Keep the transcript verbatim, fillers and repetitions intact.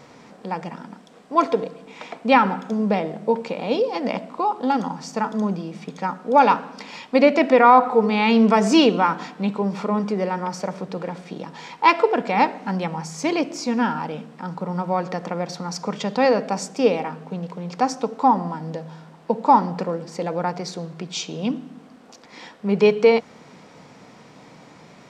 la grana. Molto bene, diamo un bel ok ed ecco la nostra modifica. Voilà! Vedete però come è invasiva nei confronti della nostra fotografia. Ecco perché andiamo a selezionare ancora una volta attraverso una scorciatoia da tastiera, quindi con il tasto Command o Control se lavorate su un P C. Vedete